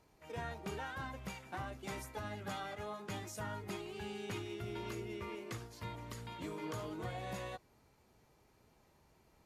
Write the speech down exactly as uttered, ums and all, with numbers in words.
Triangular, aquí está el varón del sándwich y uno nuevo.